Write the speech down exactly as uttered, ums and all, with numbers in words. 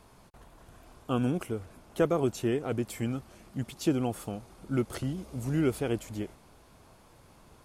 Un oncle, cabaretier à Béthune, eut pitié de l'enfant, le prit, voulut le faire étudier.